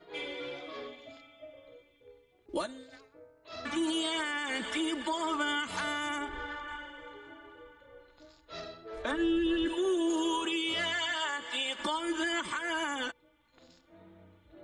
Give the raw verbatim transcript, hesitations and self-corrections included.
والعاديات ضبحا فالموريات قدحا